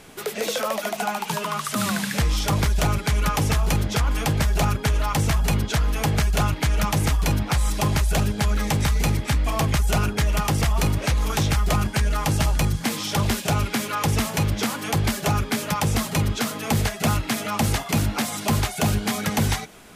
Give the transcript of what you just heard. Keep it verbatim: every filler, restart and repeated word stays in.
ای شوق در برقصا ای شوق در برقصا جان پدر برقصا جان پدر برقصا اسباب زر بریدی پاپ زر برقصا ای خوش کمر برقصا ای شوق در برقصا جان پدر برقصا جان پدر برقصا اسباب زر بریدی